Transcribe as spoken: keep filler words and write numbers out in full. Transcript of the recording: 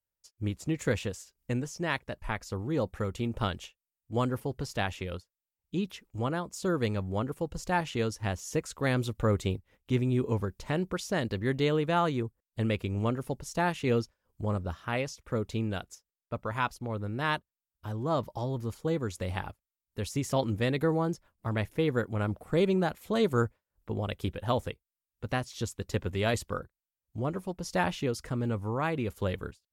Meets Nutritious in the snack that packs a real protein punch. Wonderful Pistachios. Each one-ounce serving of Wonderful Pistachios has six grams of protein, giving you over ten percent of your daily value and making Wonderful Pistachios one of the highest protein nuts. But perhaps more than that, I love all of the flavors they have. Their sea salt and vinegar ones are my favorite when I'm craving that flavor but want to keep it healthy. But that's just the tip of the iceberg. Wonderful Pistachios come in a variety of flavors,